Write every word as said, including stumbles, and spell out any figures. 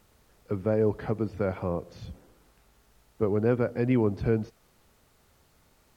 A veil covers their hearts. But whenever anyone turns